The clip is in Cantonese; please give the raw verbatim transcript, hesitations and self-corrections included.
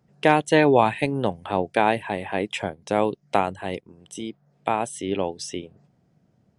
家姐話興隆後街係喺長洲但係唔知巴士路線